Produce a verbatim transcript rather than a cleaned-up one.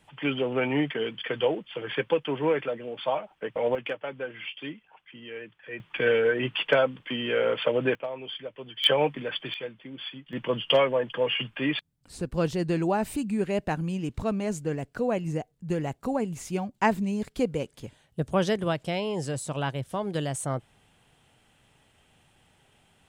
plus de revenus que, que d'autres. Ça fait que c'est pas toujours avec la grosseur. Fait qu'on va être capable d'ajuster, puis être, être euh, équitable, puis euh, ça va dépendre aussi de la production, puis de la spécialité aussi. Les producteurs vont être consultés. Ce projet de loi figurait parmi les promesses de la, coali- de la coalition Avenir Québec. Le projet de loi quinze sur la réforme de la santé